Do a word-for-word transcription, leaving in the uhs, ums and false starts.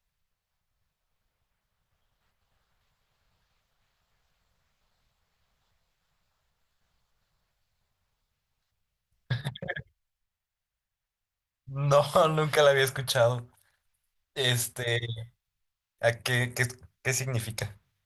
No, nunca la había escuchado. Este, ¿a qué, qué, qué significa?